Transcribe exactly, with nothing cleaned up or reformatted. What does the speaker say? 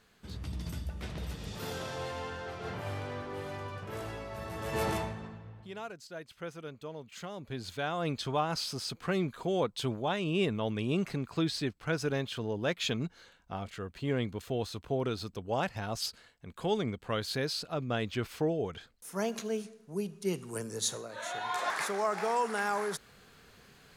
United States President Donald Trump is vowing to ask the Supreme Court to weigh in on the inconclusive presidential election after appearing before supporters at the White House and calling the process a major fraud. Frankly, we did win this election. So our goal now is